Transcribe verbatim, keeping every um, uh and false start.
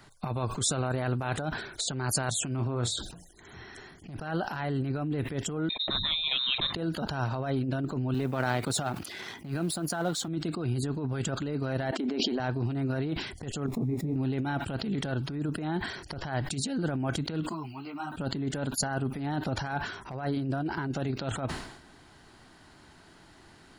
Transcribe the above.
अब कुशल अर्यालबाट समाचार सुन्नुहोस्। नेपाल आयल निगमले पेट्रोल तेल तथा हवाई इन्धनको मूल्य बढाएको छ। निगम सञ्चालक समितिको हिजोको बैठकले गैरातीदेखि लागू हुने गरी पेट्रोलको बिक्री मूल्यमा प्रति लिटर दुई रुपियाँ तथा डिजेल र मट्टीतेलको मूल्यमा प्रति लिटर चार रुपियाँ तथा हवाई इन्धन आन्तरिकतर्फ